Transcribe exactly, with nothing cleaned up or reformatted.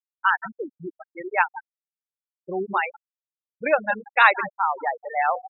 อ่านหนังสือพิมพ์มาเยอะอย่างรู้ไหมเรื่องนั้นกลายเป็นข่าวใหญ่ไปแล้ว